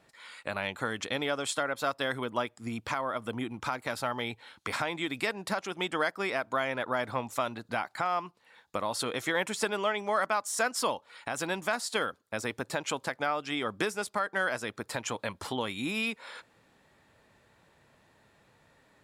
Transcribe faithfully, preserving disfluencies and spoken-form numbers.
And I encourage any other startups out there who would like the power of the Mutant Podcast Army behind you to get in touch with me directly at brian at ride home fund dot com. But also, if you're interested in learning more about Sensal as an investor, as a potential technology or business partner, as a potential employee,